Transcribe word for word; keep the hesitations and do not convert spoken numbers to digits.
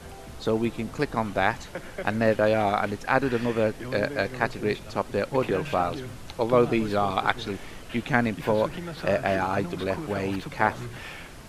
So we can click on that, and there they are, and it's added another uh, uh, category at the top there, audio files. Although these are actually, you can import uh, A I, W F, Wave, C A F,